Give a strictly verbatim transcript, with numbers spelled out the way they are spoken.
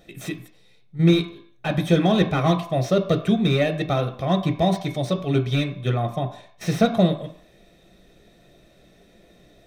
C'est... Mais habituellement, les parents qui font ça, pas tout, mais il y a des parents qui pensent qu'ils font ça pour le bien de l'enfant. C'est ça qu'on...